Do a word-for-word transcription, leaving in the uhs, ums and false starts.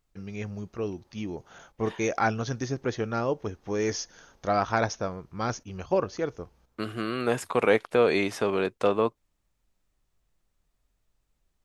también es muy productivo, porque al no sentirse presionado, pues puedes trabajar hasta más y mejor, ¿cierto? Ujú, es correcto y sobre todo